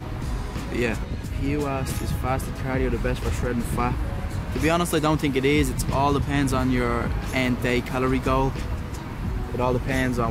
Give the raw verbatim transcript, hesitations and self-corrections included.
But yeah, Hugh asked, is fasted cardio the best for shredding fat? To be honest, I don't think it is. It all depends on your end day calorie goal. It all depends on